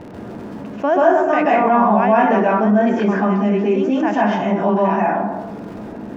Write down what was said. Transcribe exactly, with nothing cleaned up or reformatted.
First, some background on why the government is contemplating such an overhaul.